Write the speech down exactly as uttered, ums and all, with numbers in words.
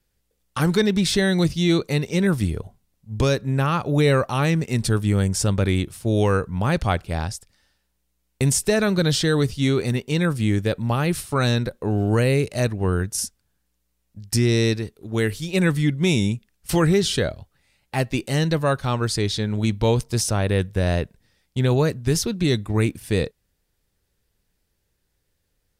I'm going to be sharing with you an interview, but not where I'm interviewing somebody for my podcast. Instead, I'm going to share with you an interview that my friend Ray Edwards did where he interviewed me for his show. At the end of our conversation, we both decided that, you know what, this would be a great fit.